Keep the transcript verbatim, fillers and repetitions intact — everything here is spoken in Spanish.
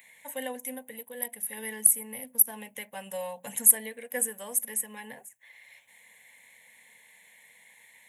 Fue la última película que fui a ver al cine, justamente cuando, cuando salió, creo que hace dos, tres semanas.